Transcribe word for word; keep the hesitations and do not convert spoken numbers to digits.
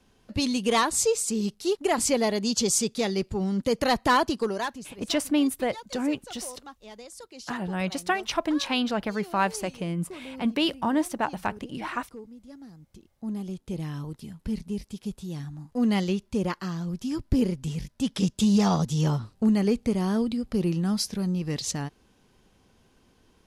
Capelli grassi, secchi, grassi alla radice e secchi alle punte, trattati, colorati, It just means that don't just, I don't know, just don't chop and change like every five seconds and be honest about the fact that you have to. Una lettera audio per dirti che ti amo. Una lettera audio per dirti che ti odio. Una lettera audio per il nostro anniversario.